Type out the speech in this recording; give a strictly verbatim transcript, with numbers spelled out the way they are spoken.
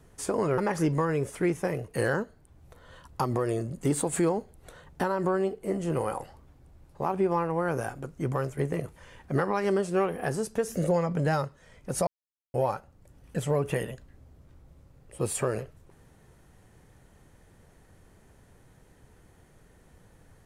cylinder, I'm actually burning three things: air, I'm burning diesel fuel, and I'm burning engine oil. A lot of people aren't aware of that, but you burn three things. And remember, like I mentioned earlier, as this piston's going up and down, it's all what? It's rotating. So it's turning.